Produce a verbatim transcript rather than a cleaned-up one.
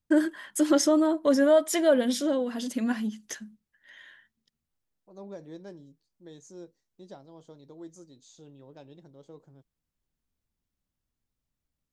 怎么说呢？我觉得这个人设我还是挺满意的。我那我感觉，那你每次你讲这么说，你都为自己痴迷，我感觉你很多时候可能